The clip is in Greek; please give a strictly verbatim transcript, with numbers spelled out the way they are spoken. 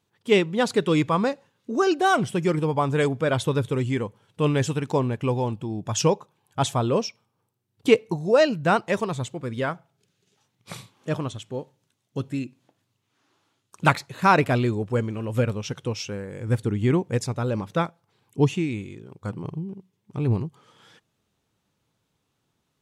Και μιας και το είπαμε, well done στο Γιώργη τον Παπανδρέου που πέρασε στο δεύτερο γύρο των εσωτερικών εκλογών του Πασόκ, ασφαλώς. Και well done, έχω να σας πω, παιδιά, έχω να σας πω ότι. Εντάξει, χάρηκα λίγο που έμεινε ο Λοβέρδος εκτός ε, δεύτερου γύρου, έτσι να τα λέμε αυτά. Όχι κάτι, αλλήμωνο.